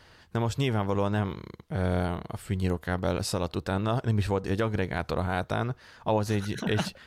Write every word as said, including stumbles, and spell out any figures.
Na most nyilvánvalóan nem a fűnyírókábel szaladt utána, nem is volt egy aggregátor a hátán, ahhoz egy, egy